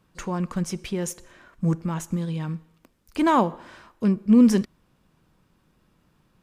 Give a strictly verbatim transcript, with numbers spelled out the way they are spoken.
Toren konzipierst, mutmaßt Miriam. Genau, und nun sind